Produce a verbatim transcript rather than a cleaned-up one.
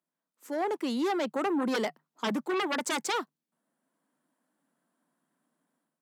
போனுக்கு இஎம்ஐ கூட முடியல, அதுக்குள்ள உடைச்சாச்சா?